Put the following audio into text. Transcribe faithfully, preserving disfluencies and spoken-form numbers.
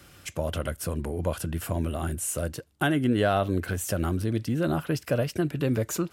Sportredaktion beobachtet die Formel eins seit einigen Jahren. Christian, haben Sie mit dieser Nachricht gerechnet, mit dem Wechsel?